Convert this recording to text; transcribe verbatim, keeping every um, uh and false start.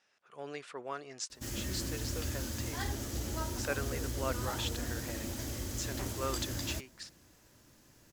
but only for one instant she stood as though hesitating. Suddenly the blood rushed to her head and sent a glow to her cheeks.